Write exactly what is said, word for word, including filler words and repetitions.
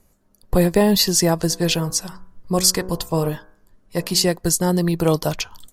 Pojawiają się zjawy zwierzęce, morskie potwory, jakiś jakby znany mi brodacz.